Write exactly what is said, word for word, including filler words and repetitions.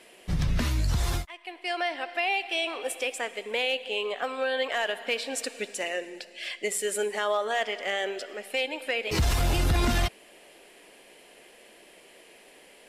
I can feel my heart breaking, mistakes I've been making. I'm running out of patience to pretend. This isn't how I'll let it end. My fading, fading.